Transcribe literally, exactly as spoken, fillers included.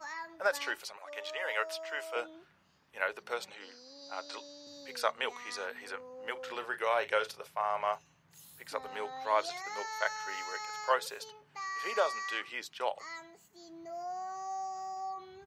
And that's true for something like engineering, or it's true for, you know, the person who uh, picks up milk. He's a he's a milk delivery guy. He goes to the farmer, picks up the milk, drives it to the milk factory where it gets processed. If he doesn't do his job,